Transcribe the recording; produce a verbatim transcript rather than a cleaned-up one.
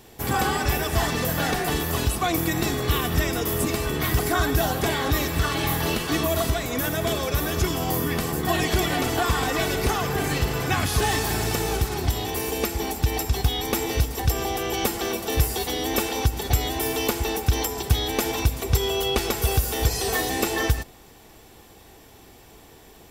Spanking new identity, a condo down in Miami. He bought a plane and a boat and a jewelry, but he couldn't buy any company. Now shake.